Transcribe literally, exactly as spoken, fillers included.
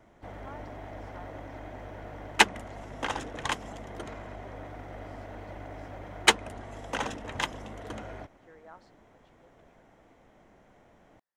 Curiosity.